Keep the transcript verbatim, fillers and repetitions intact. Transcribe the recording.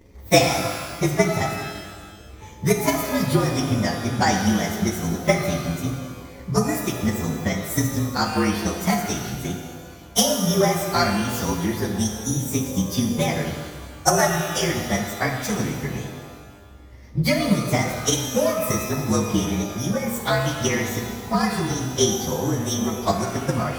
That has been tested. The test was jointly conducted by U S Missile Defense Agency, Ballistic Missile Defense System Operational Test Agency, and U S Army soldiers of the E sixty-two Battery, eleventh Air Defense Artillery Brigade. During the test, a fan system located at U S Army Garrison Kwajalein Atoll in the Republic of the Marshall